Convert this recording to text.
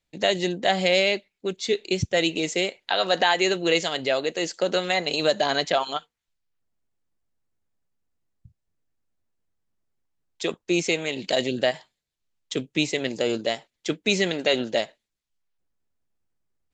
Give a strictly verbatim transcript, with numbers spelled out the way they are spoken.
मिलता जुलता है कुछ इस तरीके से। अगर बता दिए तो पूरा ही समझ जाओगे, तो इसको तो मैं नहीं बताना चुप्पी से मिलता जुलता है। चुप्पी से मिलता जुलता है। चुप्पी से मिलता जुलता है।